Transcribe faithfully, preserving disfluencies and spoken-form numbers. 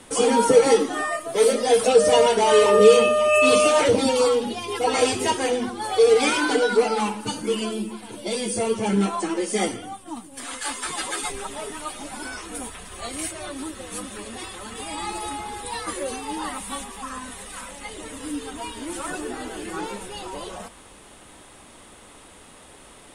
Sinusugin. Dahil kalsana dalam ni, isarhin, palaitakan, irin tanugwa na pagdingin, ay isang farmak charisen.